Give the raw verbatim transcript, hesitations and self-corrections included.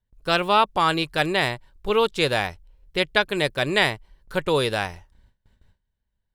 करवा पानी कन्नै भरोचे दा ऐ ते ढक्कनै कन्नै खटोए दा ऐ।